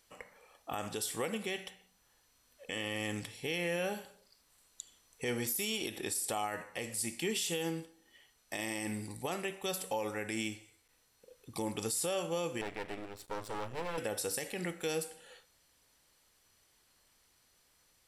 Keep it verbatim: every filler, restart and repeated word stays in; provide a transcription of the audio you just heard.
I'm just running it, and here here we see it is start execution, and one request already gone to the server. We are getting a response over here. That's the second request.